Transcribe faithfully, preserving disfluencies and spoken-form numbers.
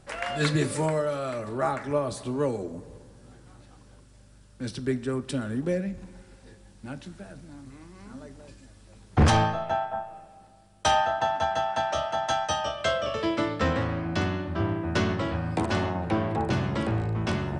This before uh, rock lost the roll. Mister Big Joe Turner, you ready? Not too fast now. Mm-hmm. I like that.